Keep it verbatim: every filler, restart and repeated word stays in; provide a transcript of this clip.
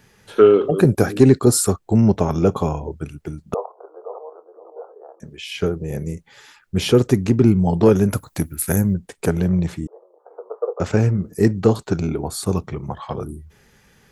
في ممكن تحكي لي قصة تكون متعلقة بال... بالضغط اللي ده مريت بيه ده؟ يعني مش شرط يعني مش شرط تجيب الموضوع اللي انت كنت فاهم تكلمني فيه، عشان بس ابقى فاهم ايه الضغط اللي وصلك للمرحلة دي.